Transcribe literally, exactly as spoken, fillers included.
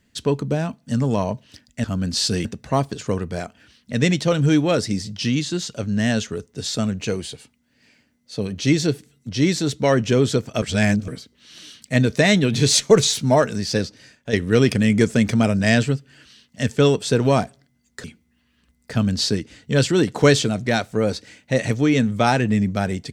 spoke about in the law, and come and see what the prophets wrote about. And then he told him who he was. He's Jesus of Nazareth, the son of Joseph. So Jesus, Jesus bar Joseph of Nazareth. And Nathanael just sort of smart, as he says, hey, really, can any good thing come out of Nazareth? And Philip said what? Come and see. You know, it's really a question I've got for us. Have we invited anybody to